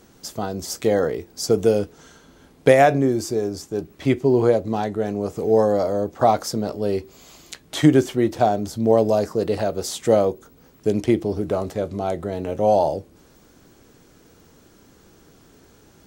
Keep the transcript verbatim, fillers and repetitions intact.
find scary. So the bad news is that people who have migraine with aura are approximately two to three times more likely to have a stroke than people who don't have migraine at all.